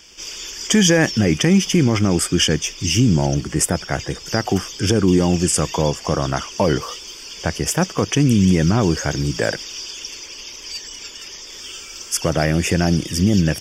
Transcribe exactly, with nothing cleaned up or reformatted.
Czy że najczęściej można usłyszeć zimą, gdy statka tych ptaków żerują wysoko w koronach olch. Takie statko czyni niemały harmider. Składają się nań zmienne